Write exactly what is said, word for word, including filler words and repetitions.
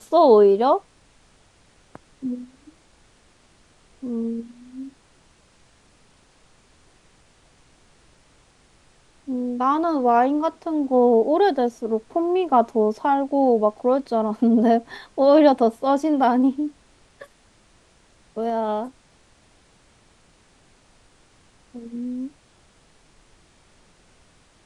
오히려? 음, 음, 음, 나는 와인 같은 거 오래될수록 풍미가 더 살고 막 그럴 줄 알았는데 오히려 더 써진다니. 뭐야. 음.